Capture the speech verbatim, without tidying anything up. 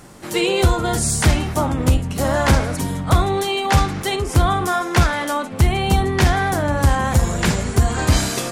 Feel the same for me, cause only one thing's on my mind all day and night.